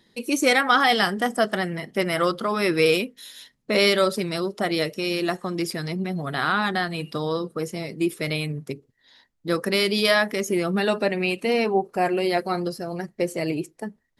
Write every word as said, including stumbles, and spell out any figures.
Y quisiera más adelante hasta trene- tener otro bebé, pero sí me gustaría que las condiciones mejoraran y todo fuese diferente. Yo creería que si Dios me lo permite, buscarlo ya cuando sea una especialista.